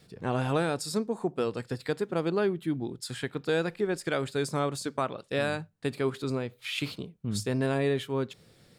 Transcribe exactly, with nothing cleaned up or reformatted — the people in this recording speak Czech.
Ale hele, já co jsem pochopil, tak teďka ty pravidla YouTube, což jako to je taky věc, která už tady s námi prostě pár let je, teďka už to znají všichni. Prostě nenajdeš